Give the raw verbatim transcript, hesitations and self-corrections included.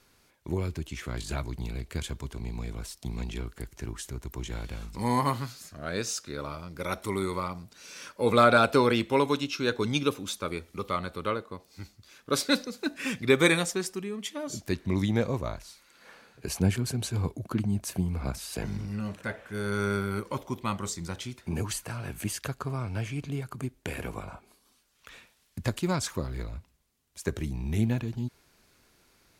Volal totiž váš závodní lékař a potom i moje vlastní manželka, kterou jste o to požádal. Oh, a je skvělá, gratuluju vám. Ovládá teorii polovodičů jako nikdo v ústavě. Dotáhne to daleko. Prostě, kde bere na své studium čas? Teď mluvíme o vás. Snažil jsem se ho uklidnit svým hlasem. No tak uh, odkud mám prosím začít? Neustále vyskakoval na židli, jako by pérovala. Taky vás chválila. Jste prý nejnadanější.